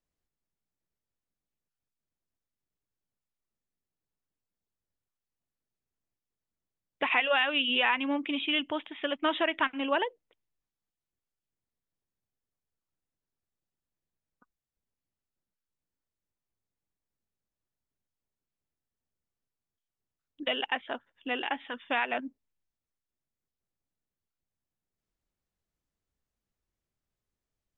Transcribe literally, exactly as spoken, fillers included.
ده حلو قوي، يعني ممكن يشيل البوستس اللي اتنشرت عن الولد. للأسف للأسف فعلا.